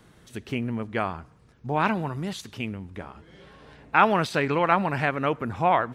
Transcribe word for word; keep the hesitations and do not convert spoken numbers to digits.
It's the kingdom of God. Boy, I don't want to miss the kingdom of God. I want to say, Lord, I want to have an open heart.